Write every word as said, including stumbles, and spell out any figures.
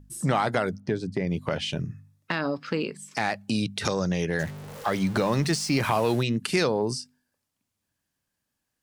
No, I got it. There's a Danny question. Oh, please. At E Tullinator. Are you going to see Halloween Kills?